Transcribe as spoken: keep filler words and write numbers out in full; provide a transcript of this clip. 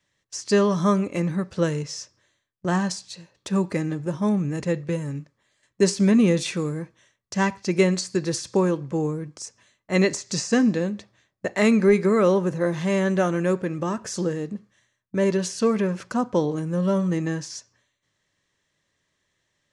still hung in her place, last token of the home that had been, this miniature tacked against the despoiled boards, and its descendant, the angry girl with her hand on an open box lid, made a sort of couple in the loneliness.